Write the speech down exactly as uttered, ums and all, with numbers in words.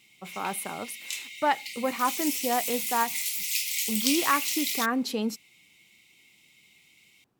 for ourselves. But what happens here is that we actually can change